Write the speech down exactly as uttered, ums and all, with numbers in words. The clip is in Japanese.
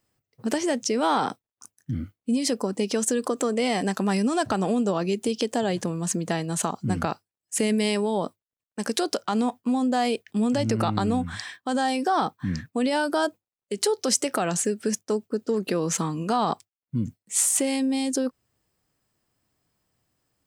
私たちは離乳食を提供することでなんかまあ世の中の温度を上げていけたらいいと思いますみたいなさ、うん、なんか声明をなんかちょっとあの問題問題というか、うん、あの話題が盛り上がってちょっとしてからスープストック東京さんが声明という